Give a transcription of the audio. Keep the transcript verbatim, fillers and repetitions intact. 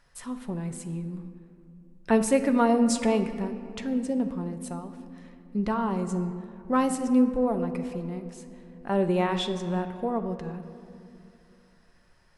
It's helpful I see you. I'm sick of my own strength that turns in upon itself, and dies, and rises newborn like a phoenix, out of the ashes of that horrible death.